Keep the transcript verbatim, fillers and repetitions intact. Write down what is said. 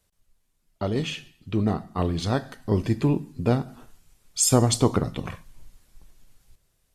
Aleix donà a l'Isaac el títol de Sebastocràtor.